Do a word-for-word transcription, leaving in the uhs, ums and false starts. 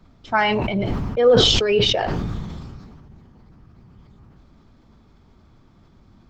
trying an illustration.